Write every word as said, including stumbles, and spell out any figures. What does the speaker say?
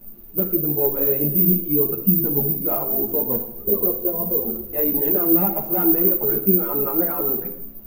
dadkii dambe inbigi iyo dadkiisa dambe gudga uu soo doorto ay micnaa nala qasdaan meelii qaxootiga aan anaga aan